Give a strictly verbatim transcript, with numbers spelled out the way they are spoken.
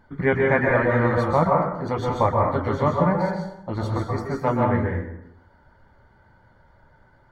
El prioritari de la llei de l'esport és el suport a tots els ordres als esportistes d'alt nivell.